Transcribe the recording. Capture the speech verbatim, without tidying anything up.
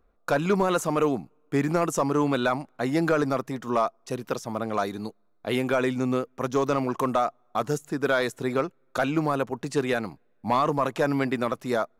കല്ലുമാല സമരവും പെരിനാട് സമരവുമെല്ലാം അയ്യങ്കാളി നടത്തിയിട്ടുള്ള ചരിത്ര സമരങ്ങളായിരുന്നു. അയ്യങ്കാളിയിൽ നിന്ന് പ്രചോദനം ഉൾക്കൊണ്ട അധസ്ഥിതരായ സ്ത്രീകൾ കല്ലുമാല പൊട്ടിച്ചെറിയാനും മാറുമറയ്ക്കാനും വേണ്ടി നടത്തിയ